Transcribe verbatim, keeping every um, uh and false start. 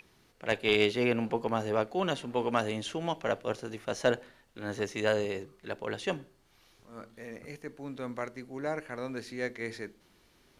para que lleguen un poco más de vacunas, un poco más de insumos para poder satisfacer las necesidades de la población. Bueno, en este punto en particular, Jardón decía que se